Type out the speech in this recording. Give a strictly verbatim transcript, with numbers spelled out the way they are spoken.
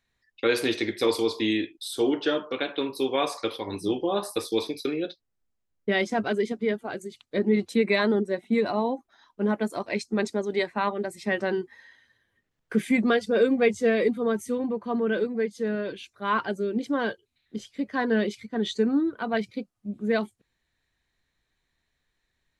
Ich weiß nicht, da gibt es ja auch sowas wie Soldier-Brett und sowas. Glaubst du auch an sowas, dass sowas funktioniert? Ja, ich habe also ich habe die Erfahrung, also ich äh, meditiere gerne und sehr viel auch und habe das auch echt manchmal so die Erfahrung, dass ich halt dann gefühlt manchmal irgendwelche Informationen bekomme oder irgendwelche Sprache, also nicht mal, ich kriege keine, ich krieg keine Stimmen, aber ich kriege sehr oft